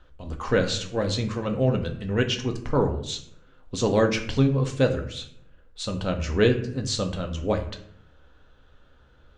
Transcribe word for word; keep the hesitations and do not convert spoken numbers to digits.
On the crest, rising from an ornament enriched with pearls, was a large plume of feathers, sometimes red and sometimes white.